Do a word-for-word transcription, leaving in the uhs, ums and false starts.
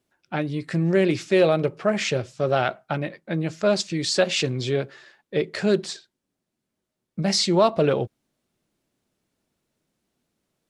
and you can really feel under pressure for that. And it, in your first few sessions, you it could mess you up a little.